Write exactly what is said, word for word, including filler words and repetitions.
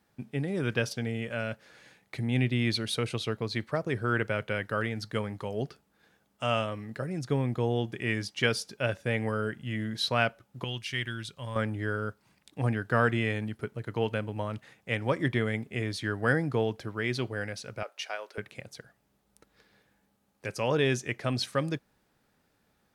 In any of the Destiny uh, communities or social circles, you've probably heard about uh, Guardians Going Gold. Um, Guardians Going Gold is just a thing where you slap gold shaders on your on your Guardian, you put like a gold emblem on, and what you're doing is you're wearing gold to raise awareness about childhood cancer. That's all it is. It comes from the